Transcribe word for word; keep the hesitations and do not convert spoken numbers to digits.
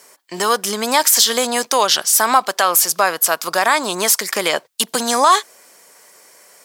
Да вот для меня, к сожалению, тоже. Сама пыталась избавиться от выгорания несколько лет. И поняла...